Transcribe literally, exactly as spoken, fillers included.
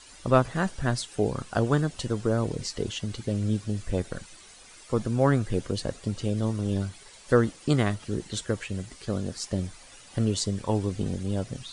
About half past four, I went up to the railway station to get an evening paper, for the morning papers had contained only a very inaccurate description of the killing of Sten, Henderson, Ogilvy, and the others.